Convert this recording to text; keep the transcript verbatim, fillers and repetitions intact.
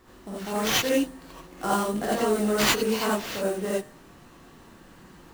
uh, forestry. Um, at our university we have uh, the